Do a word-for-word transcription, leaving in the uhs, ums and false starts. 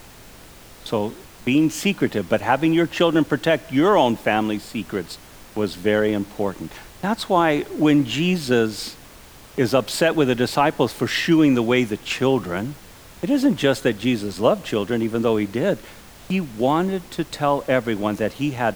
So being secretive, but having your children protect your own family secrets was very important. That's why when Jesus is upset with the disciples for shooing away the children, it isn't just that Jesus loved children, even though he did. He wanted to tell everyone that he had